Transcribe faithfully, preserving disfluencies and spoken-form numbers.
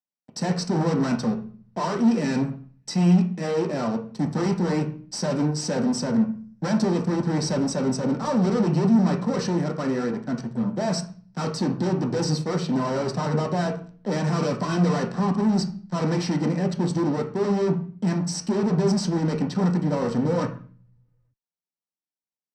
Text the word rental, R E N T A L, to three three seven seven seven. Rental to three three seven seven seven. I'll literally give you my course, showing you how to find the area of the country to invest, how to build the business first, you know I always talk about that, and how to find the right properties, how to make sure you're getting experts to do the work for you, and scale the business where you're making two hundred fifty dollars or more.